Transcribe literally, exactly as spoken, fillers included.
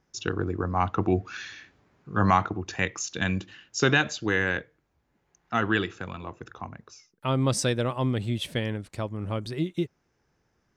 a really remarkable, remarkable text. And so that's where I really fell in love with comics. I must say that I'm a huge fan of Calvin and Hobbes. It, it,